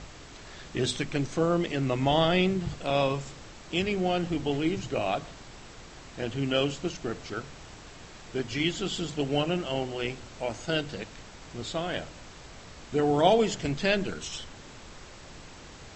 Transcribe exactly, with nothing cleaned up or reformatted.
is to confirm in the mind of anyone who believes God and who knows the Scripture that Jesus is the one and only authentic Messiah. There were always contenders.